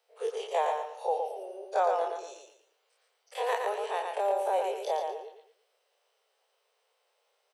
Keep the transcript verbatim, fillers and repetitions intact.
พฤติการของครูเก่านั้นอีกคณะบริหารเก่าฝ่ายเวียงจันทน์